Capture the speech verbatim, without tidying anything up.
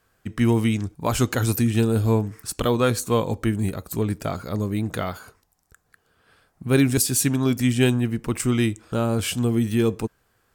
pivovín, vašho každotýždenného spravodajstva o pivných aktualitách a novinkách. Verím, že ste si minulý týždeň vypočuli náš nový diel pod